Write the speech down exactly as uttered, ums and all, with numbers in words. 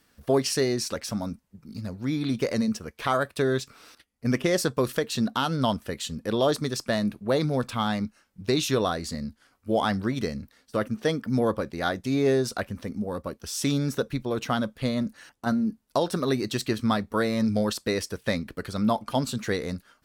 voices, like someone, you know, really getting into the characters. In the case of both fiction and non-fiction, it allows me to spend way more time visualizing what I'm reading. So I can think more about the ideas, I can think more about the scenes that people are trying to paint, and ultimately it just gives my brain more space to think because I'm not concentrating